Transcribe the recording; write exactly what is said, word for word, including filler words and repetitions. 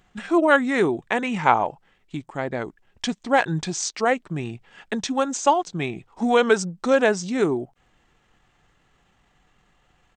"Who are you, anyhow," he cried out, "to threaten to strike me, and to insult me, who am as good as you?"